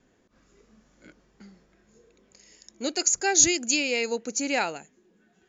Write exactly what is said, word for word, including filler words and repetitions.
ну так скажи где я его потеряла